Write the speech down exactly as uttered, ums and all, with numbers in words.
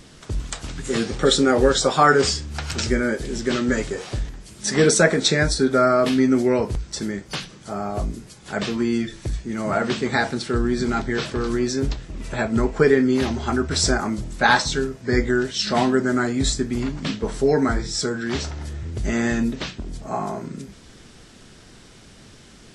the person that works the hardest is gonna is gonna make it. To get a second chance would uh, mean the world to me. Um, I believe, you know, everything happens for a reason. I'm here for a reason. I have no quit in me. I'm one hundred percent. I'm faster, bigger, stronger than I used to be before my surgeries. And um,